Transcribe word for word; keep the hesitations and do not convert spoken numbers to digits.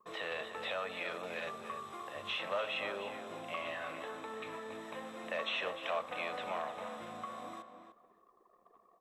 to tell you that, that she loves you and that she'll talk to you tomorrow.